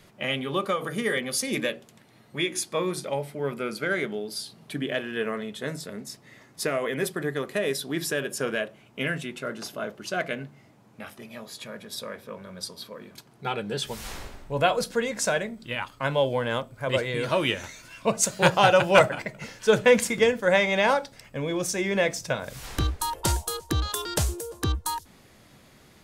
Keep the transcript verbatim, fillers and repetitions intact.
And you'll look over here and you'll see that we exposed all four of those variables to be edited on each instance. So in this particular case, we've set it so that energy charges five per second. Nothing else charges. Sorry, Phil, no missiles for you. Not in this one. Well, that was pretty exciting. Yeah. I'm all worn out. How about you? Oh, yeah. It was a lot of work. So thanks again for hanging out, and we will see you next time.